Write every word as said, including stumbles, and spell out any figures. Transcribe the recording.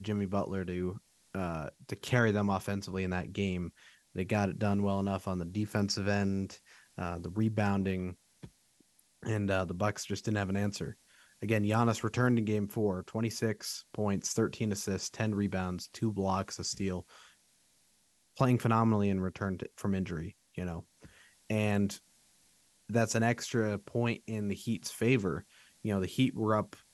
Jimmy Butler to uh, to carry them offensively in that game. They got it done well enough on the defensive end, uh, the rebounding, and uh, the Bucks just didn't have an answer. Again, Giannis returned in game four, twenty-six points, thirteen assists, ten rebounds, two blocks, a steal, playing phenomenally in return to, from injury, you know, and that's an extra point in the Heat's favor. You know, the Heat were up